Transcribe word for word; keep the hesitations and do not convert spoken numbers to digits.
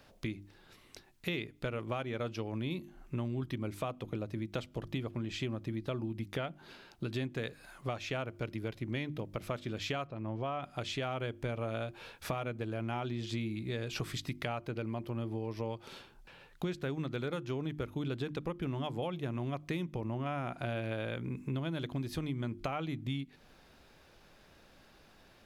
E per varie ragioni, non ultima il fatto che l'attività sportiva con gli sci è un'attività ludica, la gente va a sciare per divertimento, per farci la sciata, non va a sciare per fare delle analisi eh, sofisticate del manto nevoso. Questa è una delle ragioni per cui la gente proprio non ha voglia, non ha tempo, non, ha, eh, non è nelle condizioni mentali di